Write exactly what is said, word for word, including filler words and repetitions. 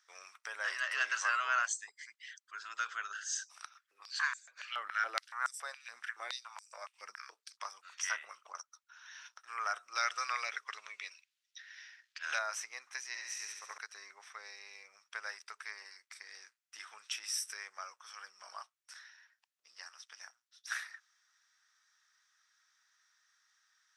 Un peladito. En la, la tercera no ganaste, por eso no te acuerdas. No sé, la, la, la primera fue en, en primaria y no me acuerdo qué pasó, okay. Estaba como en cuarto. Pero la, la verdad no la recuerdo muy bien. Claro. La siguiente, sí, sí, por lo que te digo, fue un peladito que, que dijo un chiste maluco sobre mi mamá y ya nos peleamos.